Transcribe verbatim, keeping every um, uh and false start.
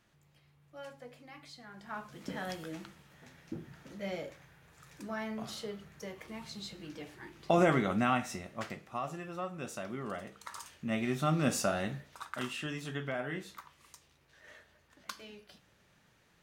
Well, the connection on top would tell you that one should, the connection should be different. Oh, there we go. Now I see it. Okay, positive is on this side. We were right. Negative's on this side. Are you sure these are good batteries? I think